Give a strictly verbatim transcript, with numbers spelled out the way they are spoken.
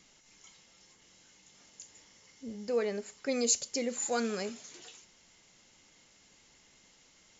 долин в книжке телефонной